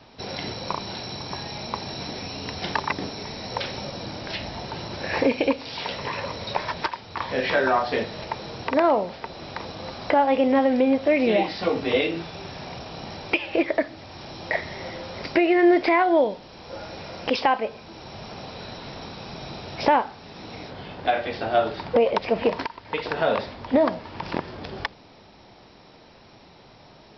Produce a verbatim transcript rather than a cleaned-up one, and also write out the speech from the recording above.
Yeah, shut it off soon. No. Got like another minute thirty left. It's so big. It's bigger than the towel. Okay, stop it. Stop. Gotta fix the hose. Wait, let's go feel. Fix the hose. No.